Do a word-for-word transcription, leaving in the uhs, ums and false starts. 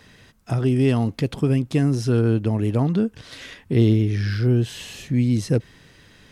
arrivé en quatre-vingt-quinze dans les Landes et je suis